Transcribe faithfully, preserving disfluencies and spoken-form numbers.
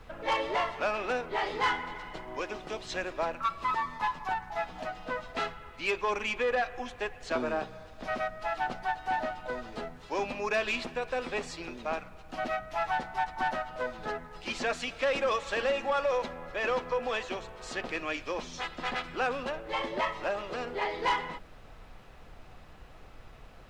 Puede usted observar, Diego Rivera, usted sabrá, fue un muralista tal vez sin par. Quizás Siqueiro se le igualó, pero como ellos sé que no hay dos. La la la la la la.